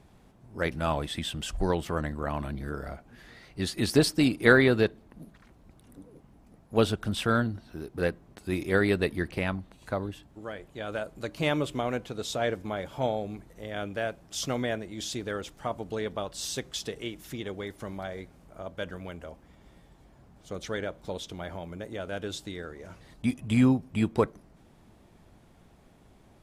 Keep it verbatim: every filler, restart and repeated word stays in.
right now. I see some squirrels running around on your, uh, is, is this the area that was a concern, that the area that your cam covers? Right, yeah, that the cam is mounted to the side of my home, and that snowman that you see there is probably about six to eight feet away from my uh, bedroom window. So it's right up close to my home, and that, yeah, that is the area. Do you, do you, do you put